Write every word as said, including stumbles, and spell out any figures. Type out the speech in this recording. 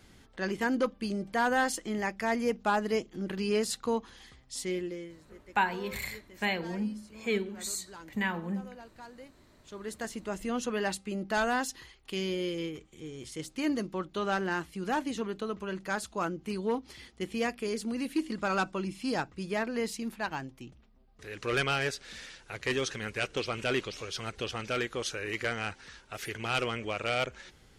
realizando pintadas en la calle Padre Riesco. Se les Baich, Feun, Heus, Pnaun. Sobre esta situación, sobre las pintadas que eh, se extienden por toda la ciudad y sobre todo por el casco antiguo, decía que es muy difícil para la policía pillarles infraganti. El problema es aquellos que mediante actos vandálicos, porque son actos vandálicos, se dedican a, a firmar o a enguarrar